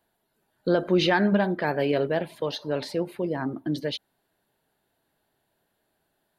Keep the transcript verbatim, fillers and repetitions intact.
La pujant brancada i el verd fosc del seu fullam ens deixaven